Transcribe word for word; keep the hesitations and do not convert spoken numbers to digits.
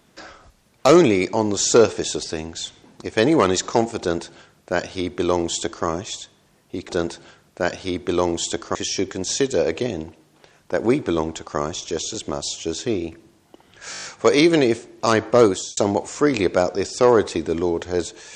only on the surface of things. If anyone is confident that he belongs to Christ, he confident that he belongs to Christ should consider again that we belong to Christ just as much as he. For even if I boast somewhat freely about the authority the Lord has